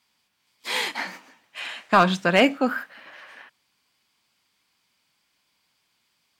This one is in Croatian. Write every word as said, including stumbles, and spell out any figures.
Kao što rekoh,